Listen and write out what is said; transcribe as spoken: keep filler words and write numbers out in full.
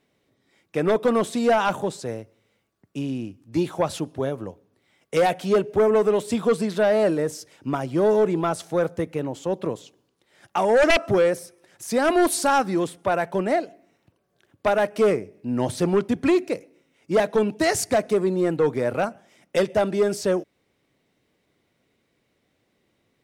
que no conocía a José, y dijo a su pueblo: he aquí el pueblo de los hijos de Israel es mayor y más fuerte que nosotros. Ahora pues, seamos sabios para con él, para que no se multiplique. Y acontezca que viniendo guerra, él también se